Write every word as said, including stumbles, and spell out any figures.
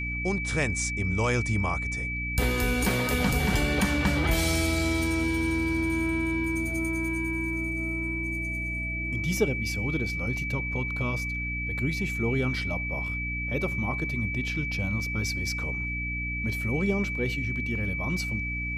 und Trends im Loyalty Marketing. In dieser Episode des Loyalty Talk Podcast begrüße ich Florian Schlappach, Head of Marketing and Digital Channels bei Swisscom. Mit Florian spreche ich über die Relevanz von